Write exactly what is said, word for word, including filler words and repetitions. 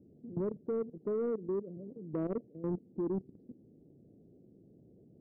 Works are covered with dark and spirit.